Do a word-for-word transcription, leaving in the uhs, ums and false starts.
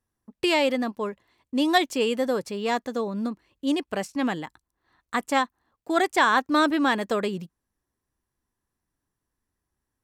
കുട്ടിയായിരുന്നപ്പോൾ നിങ്ങൾ ചെയ്തതോ ചെയ്യാത്തതോ ഒന്നും ഇനി പ്രശ്നമല്ല, അച്ഛാ. കുറച്ച് ആത്മാഭിമാനത്തോടെ ഇരി